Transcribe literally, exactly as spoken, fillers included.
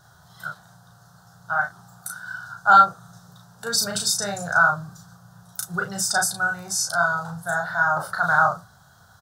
Yeah. All right. Um, there's some interesting um, witness testimonies um, that have come out